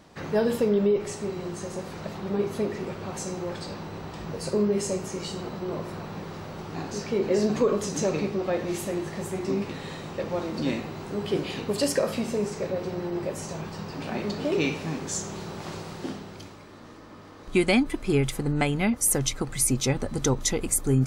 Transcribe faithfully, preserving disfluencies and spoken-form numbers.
The other thing you may experience is if, if you might think that you're passing water, it's only a sensation that will not have happened. That's, okay, it's important to tell okay. people about these things because they do okay. get worried. Yeah. Okay. okay, we've just got a few things to get ready and then we'll get started. Right, okay, okay thanks. You're then prepared for the minor surgical procedure that the doctor explained